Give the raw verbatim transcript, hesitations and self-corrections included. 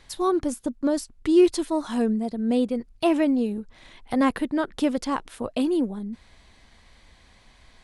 Swamp is the most beautiful home that a maiden ever knew, and I could not give it up for anyone.